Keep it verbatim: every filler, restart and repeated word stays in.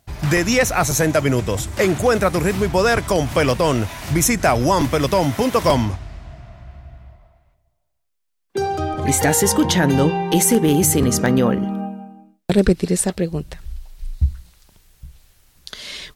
De diez a sesenta minutos. Encuentra tu ritmo y poder con Pelotón. Visita one pelotón punto com. Estás escuchando S B S en español. Voy a repetir esa pregunta.